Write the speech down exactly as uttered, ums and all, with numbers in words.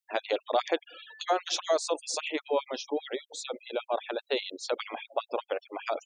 هذه المراحل. طبعا مشروع الصرف الصحي هو مشروع يقسم إلى مرحلتين، سبع محطات رفع في